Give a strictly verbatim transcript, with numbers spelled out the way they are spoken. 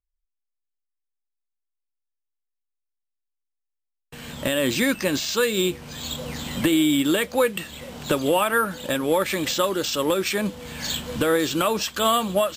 And as you can see, the liquid, the water and washing soda solution, there is no scum whatsoever.